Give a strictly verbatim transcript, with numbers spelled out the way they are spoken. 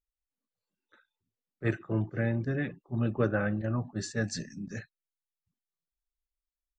Per comprendere come guadagnano queste aziende.